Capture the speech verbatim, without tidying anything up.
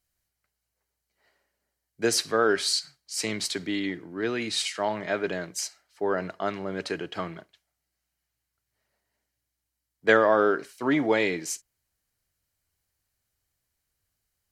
This verse seems to be really strong evidence for an unlimited atonement. There are three ways